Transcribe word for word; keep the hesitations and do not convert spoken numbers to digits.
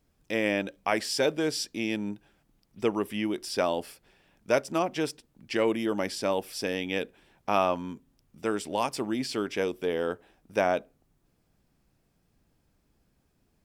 And I said this in the review itself. That's not just Jody or myself saying it. Um, there's lots of research out there that